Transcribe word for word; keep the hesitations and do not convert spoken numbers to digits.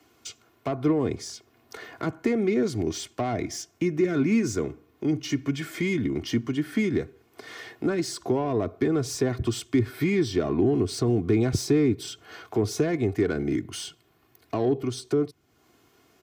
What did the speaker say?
padrões. Até mesmo os pais idealizam um tipo de filho, um tipo de filha. Na escola, apenas certos perfis de alunos são bem aceitos, conseguem ter amigos. Há outros tantos